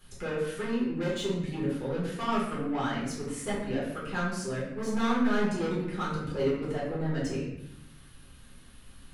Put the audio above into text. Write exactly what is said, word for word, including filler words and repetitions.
Free, rich, and beautiful, and far from wise, with Sepia for counselor, was not an idea to be contemplated with equanimity.